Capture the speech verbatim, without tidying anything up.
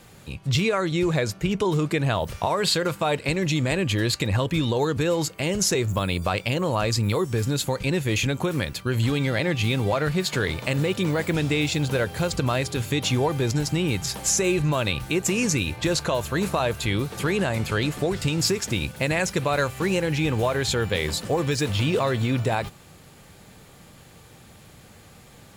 G R U has people who can help. Our certified energy managers can help you lower bills and save money by analyzing your business for inefficient equipment, reviewing your energy and water history, and making recommendations that are customized to fit your business needs. Save money. It's easy. Just call three five two, three nine three, one four six zero and ask about our free energy and water surveys or visit G R U dot com.